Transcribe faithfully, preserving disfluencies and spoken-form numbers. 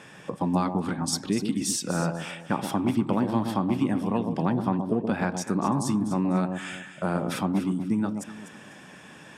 vandaag over gaan spreken, is uh, ja, familie, belang van familie en vooral het belang van openheid ten aanzien van uh, uh, familie. Ik denk dat